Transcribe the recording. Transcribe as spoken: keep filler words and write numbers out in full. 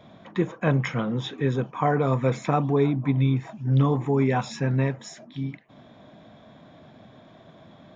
The active entrance is a part of a subway beneath Novoyasenevsky.